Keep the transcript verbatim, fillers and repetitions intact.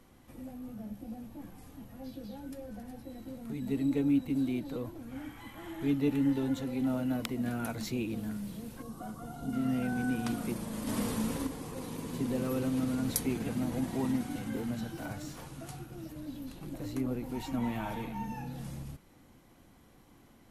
Pwede rin gamitin dito. Pwede rin doon sa ginawa natin na R C E na. Hindi na yung iniipit. Kasi dalawa lang naman ang speaker ng component niya doon na sa taas. Kasi yung request na may-ari.